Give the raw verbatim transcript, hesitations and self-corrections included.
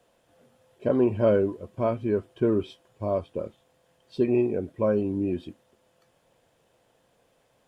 Coming home, a party of tourists passed us, singing and playing music.